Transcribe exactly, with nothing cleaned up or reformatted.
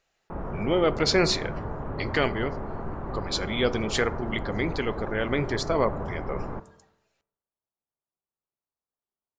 nueva presencia, en cambio, comenzaría a denunciar públicamente lo que realmente estaba ocurriendo.